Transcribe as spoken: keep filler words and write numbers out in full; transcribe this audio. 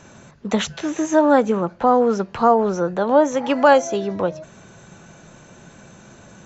да что ты заладила пауза пауза давай загибайся ебать